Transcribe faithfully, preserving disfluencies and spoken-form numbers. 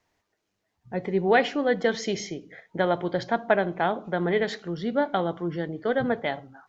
Atribueixo l'exercici de la potestat parental de manera exclusiva a la progenitora materna.